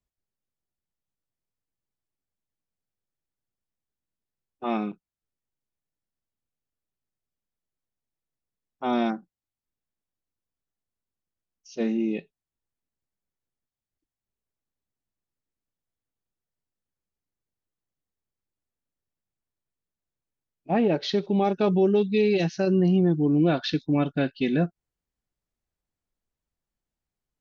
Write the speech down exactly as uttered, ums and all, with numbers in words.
हाँ हाँ। सही है। भाई अक्षय कुमार का बोलोगे ऐसा नहीं, मैं बोलूंगा अक्षय कुमार का अकेला।